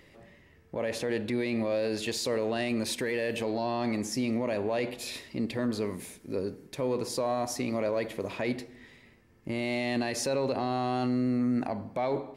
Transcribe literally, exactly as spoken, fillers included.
What I started doing was just sort of laying the straight edge along and seeing what I liked in terms of the toe of the saw, seeing what I liked for the height. And I settled on about